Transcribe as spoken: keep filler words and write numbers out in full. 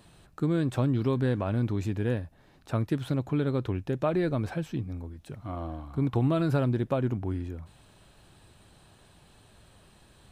그러면 전 유럽의 많은 도시들에 장티푸스나 콜레라가 돌 때 파리에 가면 살 수 있는 거겠죠. 아. 그러면 돈 많은 사람들이 파리로 모이죠.